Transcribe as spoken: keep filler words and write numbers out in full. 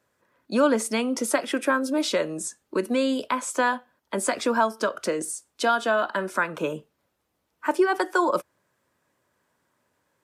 You're listening to Sexual Transmissions with me, Esther, and sexual health doctors, Jar Jar and Frankie. Have you ever thought of